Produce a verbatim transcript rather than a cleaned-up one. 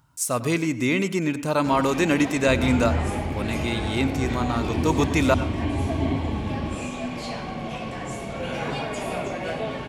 ಸಭೆಲಿ ದೇಣಿಗೆ ನಿರ್ಧಾರ ಮಾಡೋದೇ ನಡೀತಿದೆ ಆಗ್ಲಿಂದ. ಕೊನೆಗೆ ಏನ್ ತೀರ್ಮಾನ ಆಗುತ್ತೋ ಗೊತ್ತಿಲ್ಲ.